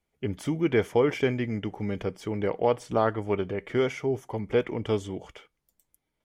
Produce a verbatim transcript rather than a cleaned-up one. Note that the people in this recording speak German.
Im Zuge der vollständigen Dokumentation der Ortslage wurde der Kirchhof komplett untersucht.